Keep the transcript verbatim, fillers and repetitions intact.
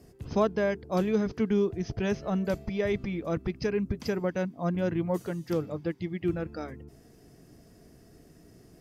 For that, all you have to do is press on the P I P or picture in picture button on your remote control of the T V tuner card.